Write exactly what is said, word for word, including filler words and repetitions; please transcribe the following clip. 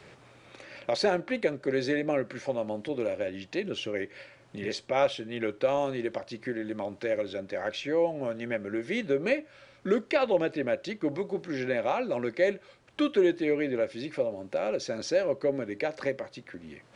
Alors ça implique que les éléments les plus fondamentaux de la réalité ne seraient ni l'espace, ni le temps, ni les particules élémentaires, les interactions, ni même le vide, mais le cadre mathématique beaucoup plus général dans lequel toutes les théories de la physique fondamentale s'insèrent comme des cas très particuliers.